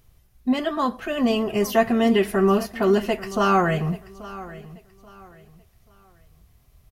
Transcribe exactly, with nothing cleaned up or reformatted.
Minimal pruning is recommended for most prolific flowering.